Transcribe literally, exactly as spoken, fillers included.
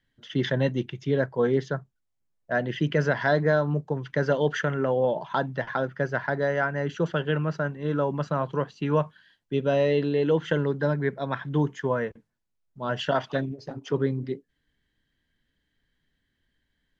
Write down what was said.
في فنادق كتيرة كويسة، يعني في كذا حاجة، ممكن في كذا اوبشن. لو حد حابب كذا حاجة يعني يشوفها، غير مثلا ايه لو مثلا هتروح سيوة بيبقى ال- الاوبشن اللي قدامك بيبقى محدود شوية، مش هتعرف تعمل مثلا شوبينج.